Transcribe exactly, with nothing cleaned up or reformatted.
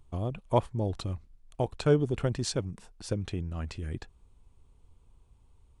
Off Malta, October the twenty-seventh, seventeen ninety-eight.